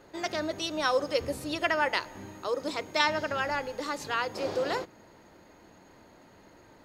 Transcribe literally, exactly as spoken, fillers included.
අන්න කැමති මේ අවුරුදු එකසීයකට වඩා අවුරුදු හැත්තෑවකට වඩා නිදහස් රාජ්‍යය තුල